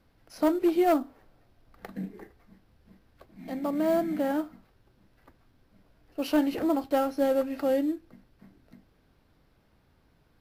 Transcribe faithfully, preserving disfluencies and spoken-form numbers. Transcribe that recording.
Zombie hier. Enderman, wer? Wahrscheinlich immer noch derselbe wie vorhin.